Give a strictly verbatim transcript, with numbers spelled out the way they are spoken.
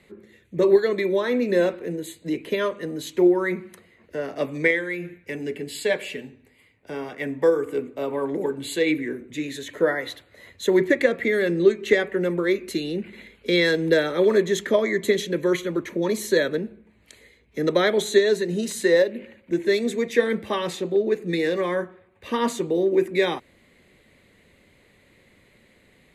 But we're going to be winding up in the, the account and the story uh, of Mary and the conception uh, and birth of, of our Lord and Savior, Jesus Christ. So we pick up here in Luke chapter number eighteen, and uh, I want to just call your attention to verse number twenty-seven. And the Bible says, "And he said, the things which are impossible with men are possible with God."